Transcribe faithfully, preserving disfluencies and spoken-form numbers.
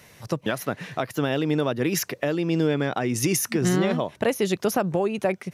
No to jasné. Ak chceme eliminovať risk, eliminujeme aj zisk mm, z neho. Presne, že kto sa bojí, tak